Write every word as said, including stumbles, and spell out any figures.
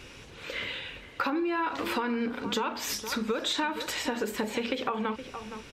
Kommen wir von Jobs zu Wirtschaft. Das ist tatsächlich auch noch